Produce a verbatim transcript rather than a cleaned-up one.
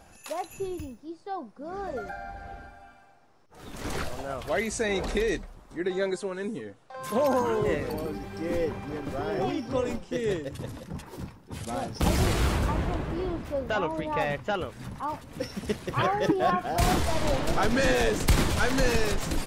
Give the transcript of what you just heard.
That's cheating. He's so good. Oh no. Why are you saying kid? You're the youngest one in here. Oh, yeah, oh kid. Right. Who are you calling kid? I'm confused because tell him, free cash. Tell him. I, I only have friends that are I missed. I missed.